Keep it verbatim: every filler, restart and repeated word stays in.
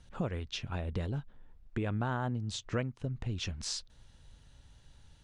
Courage, Iadilla. Be a man in strength and patience.